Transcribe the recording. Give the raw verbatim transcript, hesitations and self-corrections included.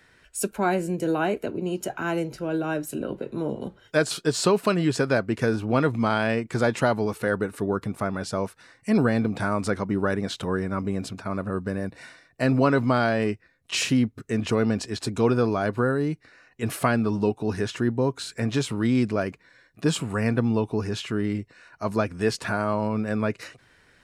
surprise and delight that we need to add into our lives a little bit more. That's it's so funny you said that, because one of my because I travel a fair bit for work and find myself in random towns. Like I'll be writing a story and I'll be in some town I've never been in, and one of my cheap enjoyments is to go to the library and find the local history books and just read like this random local history of like this town. And like